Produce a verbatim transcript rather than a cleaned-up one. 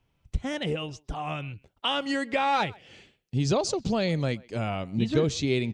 Tannehill's done. I'm your guy. He's also playing like uh, negotiating